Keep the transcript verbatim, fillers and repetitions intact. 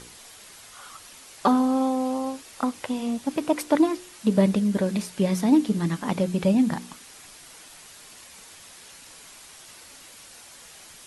Oh, oke. Tapi teksturnya dibanding brownies biasanya gimana, Kak? Ada bedanya nggak?